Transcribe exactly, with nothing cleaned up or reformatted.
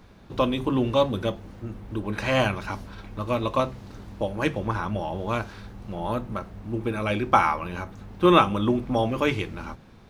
ตอนนี้คุณลุงก็เหมือนกับดูบนแค่นะครับแล้วก็แล้วก็บอกให้ผมมาหาหมอบอกว่าหมอแบบลุงเป็นอะไรหรือเปล่านะครับช่วงหลังเหมือนลุงมองไม่ค่อยเห็นนะครับ